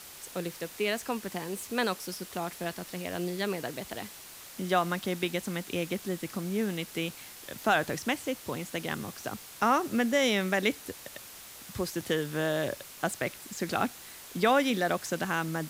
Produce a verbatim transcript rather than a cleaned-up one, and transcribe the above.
och lyfta upp deras kompetens, men också såklart för att attrahera nya medarbetare. Ja, man kan ju bygga som ett eget litet community företagsmässigt på Instagram också. Ja, men det är ju en väldigt positiv eh, aspekt såklart. Jag gillar också det här med